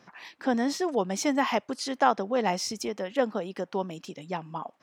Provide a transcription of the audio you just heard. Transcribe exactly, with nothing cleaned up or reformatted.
可能是我们现在还不知道的未来世界的任何一个多媒体的样貌。